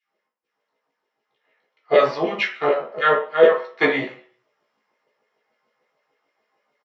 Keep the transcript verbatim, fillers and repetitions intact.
Озвучка эм эф три.